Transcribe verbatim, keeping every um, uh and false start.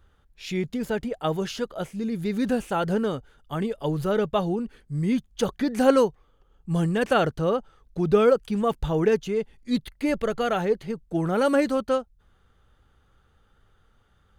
शेतीसाठी आवश्यक असलेली विविध साधनं आणि अवजारं पाहून मी चकित झालो. म्हणण्याचा अर्थ, कुदळ किंवा फावड्याचे इतके प्रकार आहेत हे कोणाला माहीत होतं?